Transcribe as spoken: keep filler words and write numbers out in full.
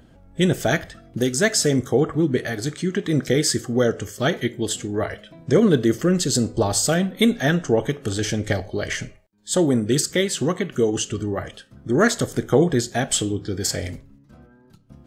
In effect, the exact same code will be executed in case if where to fly equals to right. The only difference is in plus sign in end rocket position calculation. So in this case rocket goes to the right. The rest of the code is absolutely the same.